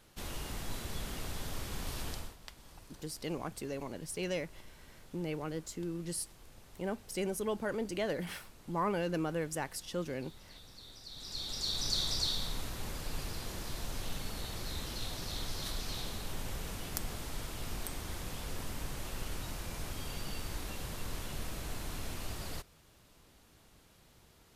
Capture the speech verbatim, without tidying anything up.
just didn't want to. They wanted to stay there, and they wanted to just, you know, stay in this little apartment together. Lana, the mother of Zach's children,